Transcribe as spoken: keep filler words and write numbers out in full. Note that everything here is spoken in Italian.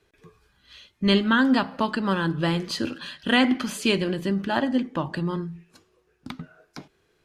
Nel manga Pokémon Adventure, Red possiede un esemplare del Pokémon.